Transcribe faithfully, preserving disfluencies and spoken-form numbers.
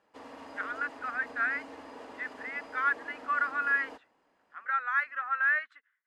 चालक कहैत अछि जे ब्रेक काज नहि कऽ रहल अछि। हमरा लागि रहल अछि